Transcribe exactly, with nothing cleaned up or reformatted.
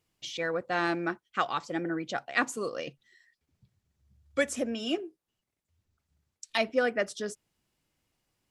share with them how often I'm going to reach out? Absolutely. But to me, I feel like that's just